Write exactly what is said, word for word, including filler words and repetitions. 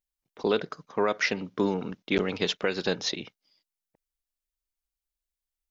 Political corruption boomed during his presidency.